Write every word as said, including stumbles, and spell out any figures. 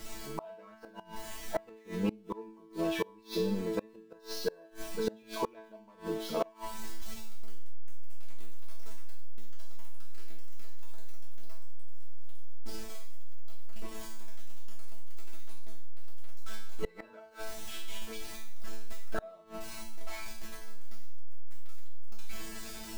وبعد مثلا اخر فيلمين دول كنت بشوف السنين اللي فاتت، بس بس انا شفت كل افلام مارفل بصراحه. يا جدع